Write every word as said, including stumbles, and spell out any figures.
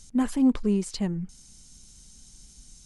Nothing pleased him.